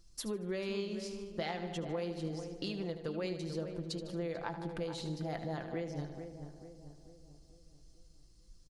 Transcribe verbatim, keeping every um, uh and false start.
This would raise the average of wages, even if the wages of particular occupations had not risen.